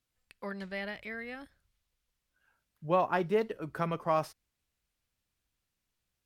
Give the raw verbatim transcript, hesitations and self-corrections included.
or Nevada area? Well, I did come across